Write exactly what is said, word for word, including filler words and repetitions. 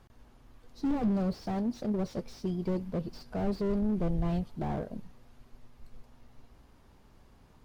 He had no sons and was succeeded by his cousin, the ninth Baron.